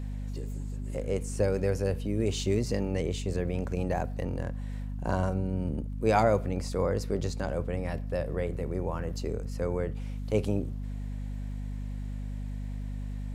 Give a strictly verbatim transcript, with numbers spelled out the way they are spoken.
It's so there's a few issues, and the issues are being cleaned up, and uh, um, we are opening stores. We're just not opening at the rate that we wanted to. So we're taking